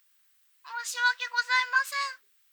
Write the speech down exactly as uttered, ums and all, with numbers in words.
申し訳ございません。